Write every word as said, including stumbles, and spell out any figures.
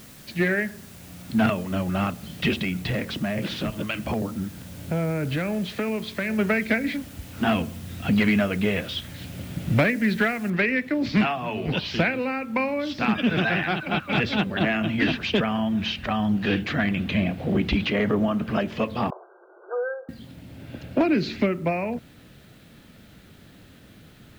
Jerry? No, no, not just eat Tex-Mex, something important. Uh, Jones Phillips family vacation? No, I'll give you another guess. Babies driving vehicles? No. Satellite boys? Stop that. Listen, we're down here for strong, strong, good training camp where we teach everyone to play football. What is football?